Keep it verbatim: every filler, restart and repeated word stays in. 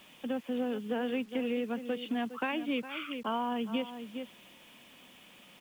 За жителей Восточной Абхазии. А, если